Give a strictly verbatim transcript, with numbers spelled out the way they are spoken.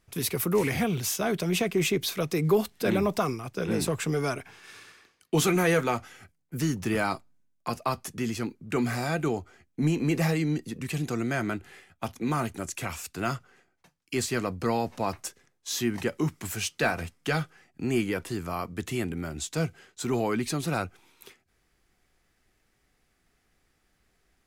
att vi ska få dålig hälsa, utan vi käkar ju chips för att det är gott mm. eller något annat eller mm. saker som är värre. Och så den här jävla vidriga att, att det är liksom de här då min, min, det här är ju, du kanske inte håller med, men att marknadskrafterna är så jävla bra på att suga upp och förstärka negativa beteendemönster. Så du har ju liksom sådär